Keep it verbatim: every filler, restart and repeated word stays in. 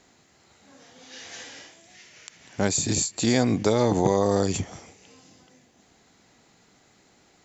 ассистент давай